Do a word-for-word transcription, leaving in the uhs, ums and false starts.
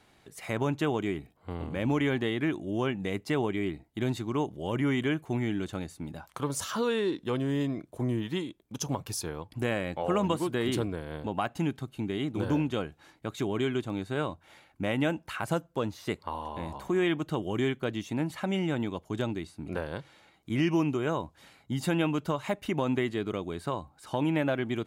세 번째 월요일, 음. 메모리얼 데이를 오월 넷째 월요일 이런 식으로 월요일을 공휴일로 정했습니다. 그럼 사흘 연휴인 공휴일이 무척 많겠어요. 네, 어, 콜럼버스 데이, 괜찮네. 뭐 마틴 루터킹 데이, 노동절 네. 역시 월요일로 정해서요. 매년 다섯 번씩 아. 네, 토요일부터 월요일까지 쉬는 삼 일 연휴가 보장돼 있습니다. 네. 일본도요. 이천 년부터 해피 먼데이 제도라고 해서 성인의 날을 비롯